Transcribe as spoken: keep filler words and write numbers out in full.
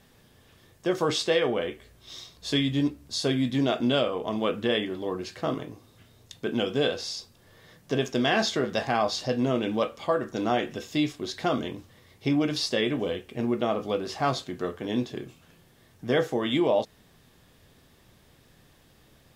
Therefore stay awake, so you do, so you do not know on what day your Lord is coming. But know this, that if the master of the house had known in what part of the night the thief was coming, he would have stayed awake and would not have let his house be broken into. Therefore you also